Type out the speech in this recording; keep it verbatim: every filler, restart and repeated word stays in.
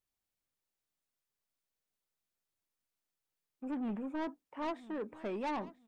不是，你不是说他是培养